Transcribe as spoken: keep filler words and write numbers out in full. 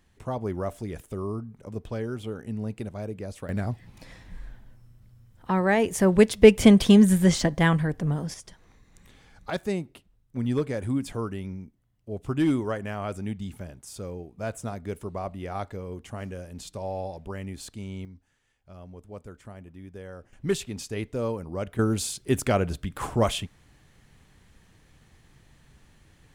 probably roughly a third of the players are in Lincoln, if I had to guess right now. All right. So which Big Ten teams does this shutdown hurt the most? I think when you look at who it's hurting, well, Purdue right now has a new defense, so that's not good for Bob Diaco trying to install a brand new scheme um, with what they're trying to do there. Michigan State, though, and Rutgers, it's got to just be crushing